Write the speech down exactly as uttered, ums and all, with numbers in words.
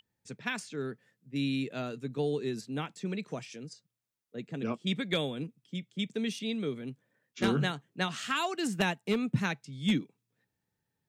As a pastor, the uh, the goal is not too many questions, like kind of yep. keep it going, keep keep the machine moving. Sure. Now, now, now, how does that impact you?